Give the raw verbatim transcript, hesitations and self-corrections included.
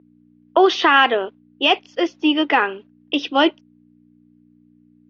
Oh schade, jetzt ist sie gegangen. Ich wollte